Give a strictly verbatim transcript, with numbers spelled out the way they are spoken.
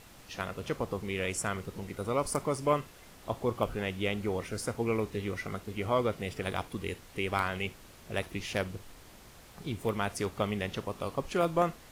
és hát a csapatok, mire is számíthatunk itt az alapszakaszban, akkor kapjon egy ilyen gyors összefoglalót, és gyorsan meg tudja hallgatni, és tényleg up-to-date-té válni a legfrissebb információkkal minden csapattal kapcsolatban.